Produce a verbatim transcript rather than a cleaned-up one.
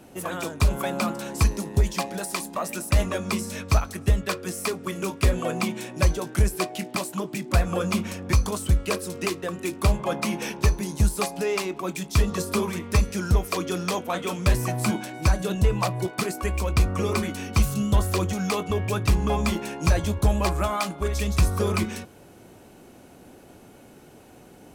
Find your covenant, see the way you bless us past these enemies. Back then they been say we no get money. Now your grace they keep us no be by money. Because we get today them they gone body. They been use us play but you change the story. Thank you Lord for your love and your mercy too. Now your name I go praise, take all the glory. If not for you Lord nobody know me. Now you come around we change the story.